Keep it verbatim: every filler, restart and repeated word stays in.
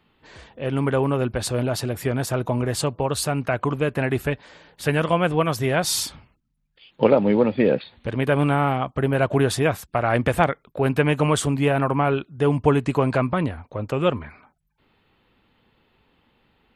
el número uno del P S O E en las elecciones al Congreso por Santa Cruz de Tenerife. Señor Gómez, buenos días. Hola, muy buenos días. Permítame una primera curiosidad. Para empezar, cuénteme cómo es un día normal de un político en campaña. ¿Cuánto duermen?